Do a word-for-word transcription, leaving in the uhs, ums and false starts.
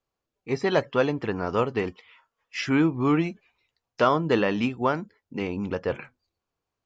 Es el actual entrenador del Shrewsbury Town de la League One de Inglaterra.